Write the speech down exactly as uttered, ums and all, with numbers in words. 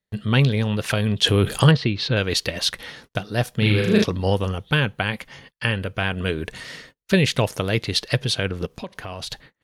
mainly on the phone to an I T service desk that left me with little more than a bad back and a bad mood. Finished off the latest episode of the podcast